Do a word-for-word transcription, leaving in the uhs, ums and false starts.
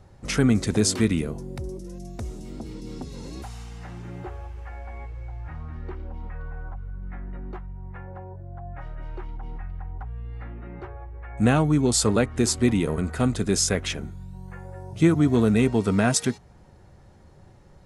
Trimming to this video. Now we will select this video and come to this section. Here we will enable the master